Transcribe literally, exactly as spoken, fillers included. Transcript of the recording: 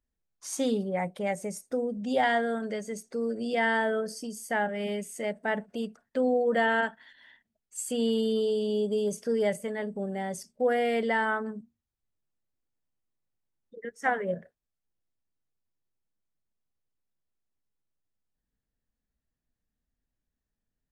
Sí, ¿a qué has estudiado? ¿Dónde has estudiado? Si sabes eh, partitura, si estudiaste en alguna escuela. Quiero saber.